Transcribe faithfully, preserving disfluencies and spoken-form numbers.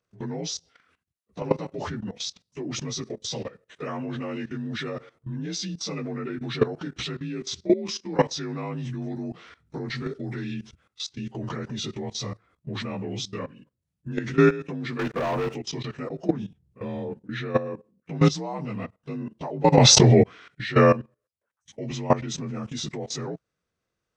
tahle ta pochybnost, to už jsme si popsali, která možná někdy může měsíce nebo nedej bože roky přebíjet spoustu racionálních důvodů, proč by odejít z té konkrétní situace možná bylo zdravý. Někdy to může být právě to, co řekne okolí, že to nezvládneme, ten, ta obava z toho, že obzvlášť, když jsme v nějaké situaci